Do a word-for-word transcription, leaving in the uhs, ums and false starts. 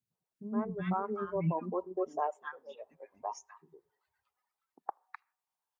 من میخوام این رو با خودت ثبت بفرستم.